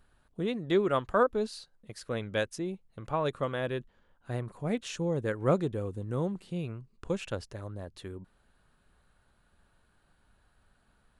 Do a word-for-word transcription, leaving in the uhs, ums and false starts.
"We didn't do it on purpose," exclaimed Betsy, and Polychrome added, "I am quite sure that Ruggedo, the Gnome King, pushed us down that tube."